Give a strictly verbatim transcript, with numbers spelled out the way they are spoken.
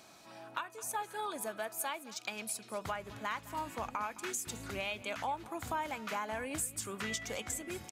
ArtistCycle is a website which aims to provide a platform for artists to create their own profile and galleries through which to exhibit